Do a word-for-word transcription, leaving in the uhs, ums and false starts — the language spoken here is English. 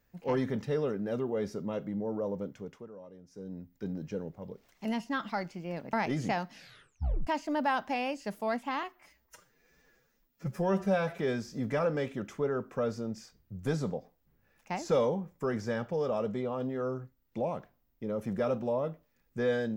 Okay. Or you can tailor it in other ways that might be more relevant to a Twitter audience than, than the general public. And that's not hard to do. All right, Easy. So custom about page, the fourth hack. The fourth hack is you've got to make your Twitter presence visible. Okay. So, for example, it ought to be on your blog. You know, if you've got a blog, then